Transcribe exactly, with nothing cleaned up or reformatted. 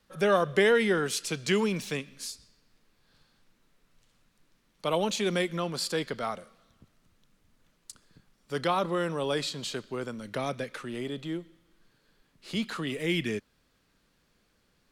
There are barriers to doing things. But I want you to make no mistake about it. The God we're in relationship with and the God that created you, he created